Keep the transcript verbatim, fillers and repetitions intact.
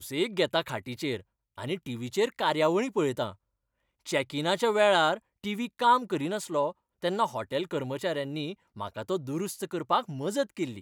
सुसेग घेतां खाटीचेर आनी टीव्हीचेर कार्यावळी पळयतां. चॅक इनाच्या वेळार टीव्ही काम करिनासलो तेन्ना हॉटेल कर्मचाऱ्यांनी म्हाका तो दुरुस्त करपाक मजत केल्ली.